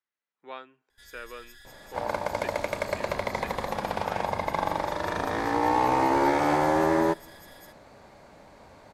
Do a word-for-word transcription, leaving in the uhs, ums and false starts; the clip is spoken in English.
one seven four six zero six nine.